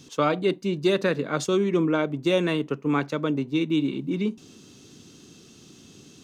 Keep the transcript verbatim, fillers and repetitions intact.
so a ƴetti jetati a sowi ɗum laabi jeenayi to tuma caɓanɗe jeeɗiɗi e ɗiɗi